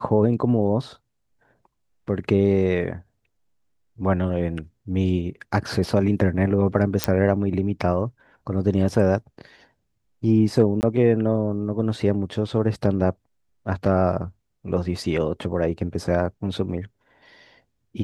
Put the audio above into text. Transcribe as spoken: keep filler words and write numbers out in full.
joven como vos, porque, bueno, en mi acceso al internet luego para empezar era muy limitado cuando tenía esa edad. Y segundo, que no, no conocía mucho sobre stand-up hasta los dieciocho por ahí que empecé a consumir.